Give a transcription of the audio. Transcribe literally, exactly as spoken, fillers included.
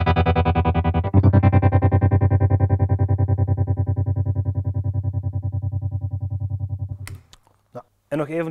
Nou, en nog even